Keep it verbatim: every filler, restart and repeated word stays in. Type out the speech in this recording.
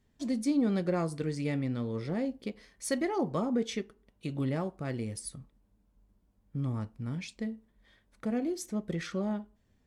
Каждый день он играл с друзьями на лужайке, собирал бабочек и гулял по лесу. Но однажды в королевство пришла